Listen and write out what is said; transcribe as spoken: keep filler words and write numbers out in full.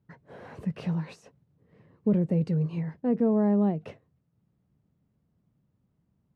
The killers. What are they doing here? I go where I like.